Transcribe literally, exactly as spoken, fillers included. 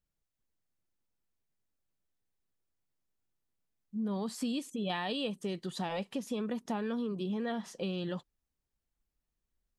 No, sí, sí hay, este, tú sabes que siempre están los indígenas, eh, los